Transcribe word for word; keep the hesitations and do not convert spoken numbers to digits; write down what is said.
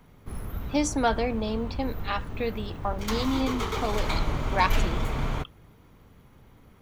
His mother named him after the Armenian poet Rafi.